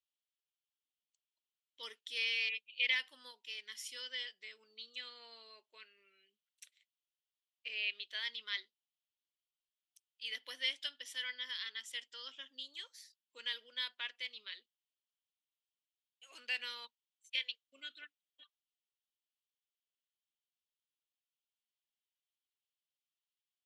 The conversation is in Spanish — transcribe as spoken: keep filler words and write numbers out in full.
Porque era como que nació de, de un niño con eh, mitad animal. Y después de esto empezaron a, a nacer todos los niños con alguna parte animal. Onda no hacía ningún otro.